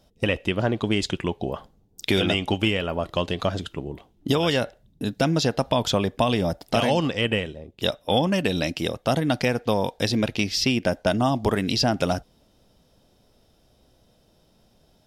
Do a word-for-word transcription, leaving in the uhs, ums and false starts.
elettiin vähän niin kuin viisikymmentälukua. Kyllä. Niin kuin vielä, vaikka oltiin kahdeksankymmentäluvulla. Joo, ja tämmöisiä tapauksia oli paljon. Että tarin... Ja on edelleenkin. Ja on edelleenkin jo. Tarina kertoo esimerkiksi siitä, että naapurin isäntä lähti